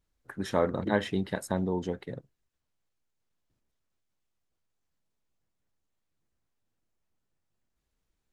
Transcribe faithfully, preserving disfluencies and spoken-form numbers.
dışarıdan. Her şeyin ke- sende olacak yani.